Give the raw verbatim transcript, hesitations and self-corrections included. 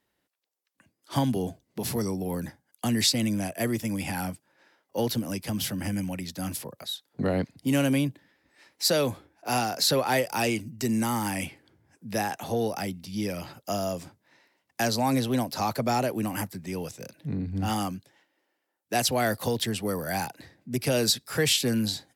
humble before the Lord, understanding that everything we have ultimately comes from him and what he's done for us. Right. You know what I mean? So, uh, so I, I deny that whole idea of, as long as we don't talk about it, we don't have to deal with it. Mm-hmm. Um, that's why our culture is where we're at, because Christians